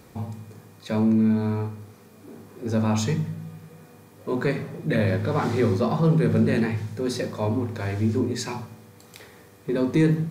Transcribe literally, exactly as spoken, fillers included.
trong uh, JavaScript. Ok, để các bạn hiểu rõ hơn về vấn đề này, tôi sẽ có một cái ví dụ như sau. Thì đầu tiên